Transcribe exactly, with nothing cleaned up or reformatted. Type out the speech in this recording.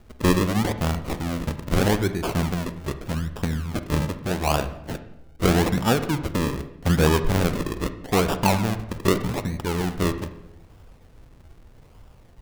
But remember, more the descendants of the sun came before life. There was an ivory pool, and there was heaven, corresponding to the frequency thereof.